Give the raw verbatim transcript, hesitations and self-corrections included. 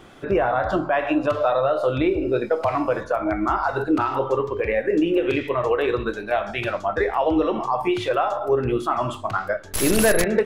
யாராச்சும் packing job தரதா சொல்லி உங்ககிட்ட பணம் பறிச்சாங்கன்னா அதுக்கு நாங்கள் பொறுப்பு கிடையாது, நீங்கள் விழிப்புணர்வோடு இருந்துக்குங்க அப்படிங்கிற மாதிரி அவங்களும் அஃபீஷியலாக ஒரு நியூஸ் அனௌன்ஸ் பண்ணாங்க. இந்த ரெண்டு